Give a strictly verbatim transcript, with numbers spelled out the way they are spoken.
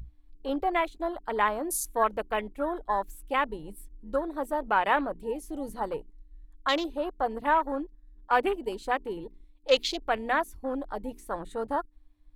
international alliance for the control of scabies दोन हजार बारा मध्ये सुरू झाले आणि हे पंधराहून अधिक देशातील एकशे पन्नास हून अधिक संशोधक,